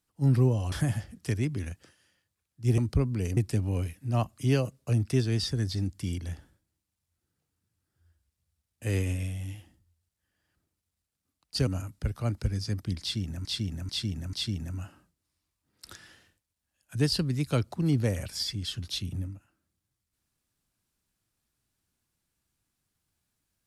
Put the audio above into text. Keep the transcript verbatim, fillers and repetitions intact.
un ruolo terribile, dire un problema, dite voi, no, io ho inteso essere gentile. E cioè, ma per quanto per esempio il cinema, cinema, cinema, cinema. Adesso vi dico alcuni versi sul cinema.